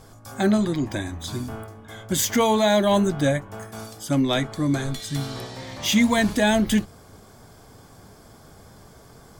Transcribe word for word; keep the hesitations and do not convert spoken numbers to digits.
and a little dancing, a stroll out on the deck, some light romancing. She went down to